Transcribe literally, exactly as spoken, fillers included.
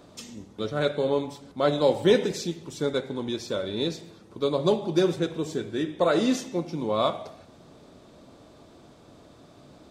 Nós já retomamos mais de noventa e cinco por cento da economia cearense, portanto nós não podemos retroceder e para isso continuar